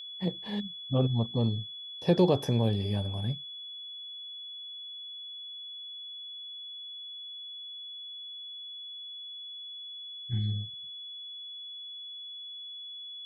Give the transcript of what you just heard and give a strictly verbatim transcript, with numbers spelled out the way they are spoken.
그런 어떤 태도 같은 걸 얘기하는 거네. 음.